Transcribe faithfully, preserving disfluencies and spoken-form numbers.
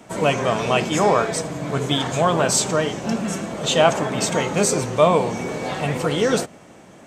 leg bone, like yours, would be more or less straight. Mm-hmm. The shaft would be straight. This is bowed, and for years